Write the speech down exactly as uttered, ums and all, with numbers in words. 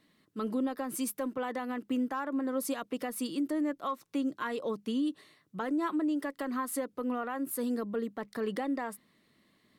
Menggunakan sistem peladangan pintar menerusi aplikasi Internet of Things I O T, banyak meningkatkan hasil pengeluaran sehingga berlipat kali ganda.